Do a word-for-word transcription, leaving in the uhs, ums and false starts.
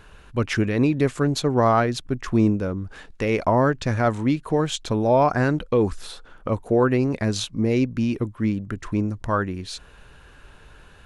But should any difference arise between them, they are to have recourse to law and oaths, according as may be agreed between the parties.